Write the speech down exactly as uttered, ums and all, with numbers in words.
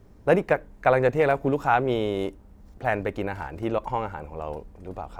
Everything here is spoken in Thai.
แล้วนี่กำลังจะเที่ยงแล้วคุณลูกค้ามีแพลนไปกินอาหารที่ห้องอาหารของเราหรือเปล่าครับ